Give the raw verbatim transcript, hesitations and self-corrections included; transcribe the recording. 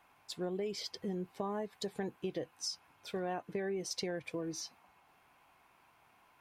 It's released in five different edits throughout various territories.